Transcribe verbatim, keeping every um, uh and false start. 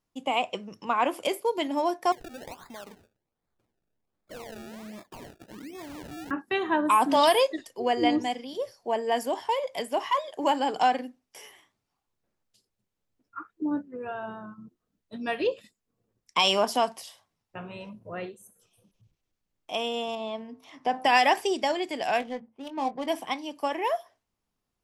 يتع... معروف اسمه بان هو كوكب الاحمر. عارفاها بس مش عطارد ولا اسمه. المريخ ولا زحل زحل ولا الارض؟ احمر. آه، المريخ. ايوه شاطر. تمام كويس. أم... طب تعرفي دولة الأرجنتين موجودة في أنهي قارة؟